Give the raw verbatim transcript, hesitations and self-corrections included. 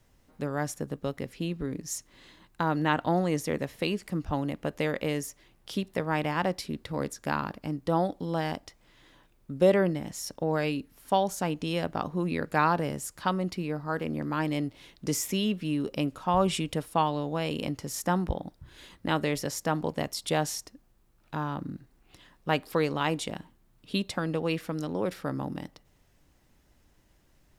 the rest of the book of Hebrews. Um, not only is there the faith component, but there is keep the right attitude towards God, and don't let bitterness or a false idea about who your God is come into your heart and your mind and deceive you and cause you to fall away and to stumble. Now, there's a stumble that's just um, like for Elijah. He turned away from the Lord for a moment.